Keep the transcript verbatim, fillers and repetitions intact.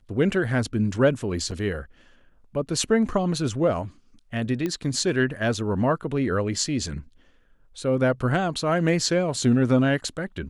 The winter has been dreadfully severe, but the spring promises well, and it is considered as a remarkably early season, so that perhaps I may sail sooner than I expected.